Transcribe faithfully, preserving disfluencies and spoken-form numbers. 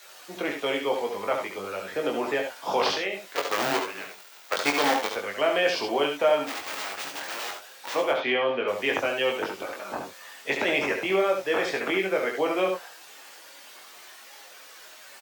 Centro Histórico Fotográfico de la región de Murcia, José Casamurro, así como que se reclame su vuelta al con ocasión de los diez años de su traslado. Esta iniciativa debe servir de recuerdo